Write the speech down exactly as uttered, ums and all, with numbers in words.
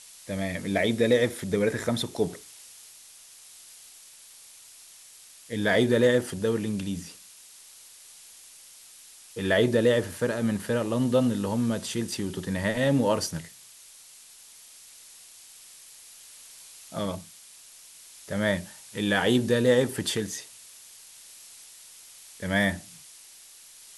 تمام. اللعيب ده لعب في الدوريات الخمس الكبرى. اللعيب ده لعب في الدوري الانجليزي. اللعيب ده لعب في فرقة من فرق لندن اللي هم تشيلسي وتوتنهام وارسنال. اه. تمام. اللعيب ده لعب في تشيلسي. تمام.